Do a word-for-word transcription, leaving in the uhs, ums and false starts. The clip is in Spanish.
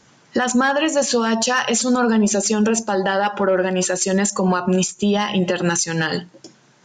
Las Madres de Soacha es una organización respaldada por organizaciones como Amnistía Internacional.